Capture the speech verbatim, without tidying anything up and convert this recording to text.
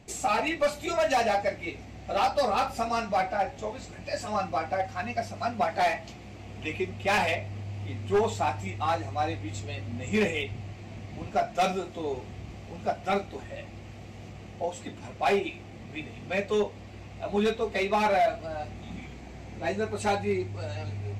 सारी बस्तियों में जा जा करके रातों रात सामान बांटा है, चौबीस घंटे सामान बांटा है, खाने का सामान बांटा है। लेकिन क्या है कि जो साथी आज हमारे बीच में नहीं रहे, उनका दर्द तो उनका दर्द तो है और उसकी भरपाई भी नहीं। मैं तो मुझे तो कई बार राजेंद्र प्रसाद जी